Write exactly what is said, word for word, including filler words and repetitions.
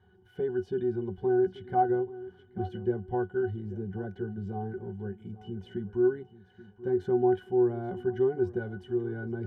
favorite cities on the planet, Chicago. Mister Dev Parker, he's the director of design over at eighteenth Street Brewery. Thanks so much for uh, for joining us, Dev. It's really uh, nice